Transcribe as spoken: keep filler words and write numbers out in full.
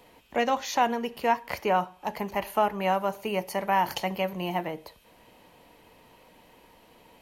Roedd Osian yn licio actio ac yn perfformio efo theatr fach Llangefni hefyd.